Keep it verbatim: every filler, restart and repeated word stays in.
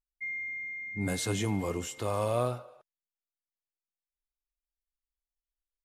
Mesajım var usta.